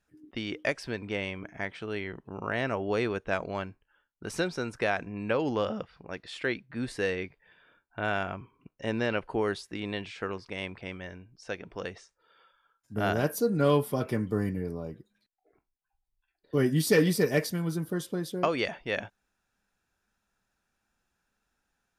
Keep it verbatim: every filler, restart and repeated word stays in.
the X-Men game actually ran away with that one. The Simpsons got no love, like a straight goose egg. Um, and then, of course, the Ninja Turtles game came in second place. Bro, uh, that's a no fucking brainer. Like, wait, you said you said X-Men was in first place, right? Oh yeah, yeah.